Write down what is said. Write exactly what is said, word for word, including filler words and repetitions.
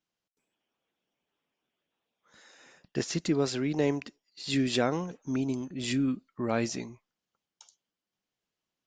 The city was renamed Zhujiang, meaning "Zhu Rising".